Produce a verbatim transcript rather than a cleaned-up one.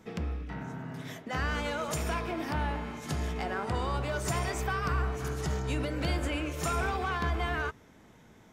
Now you're fucking hurt, and I hope you're satisfied. You've been busy for a while now.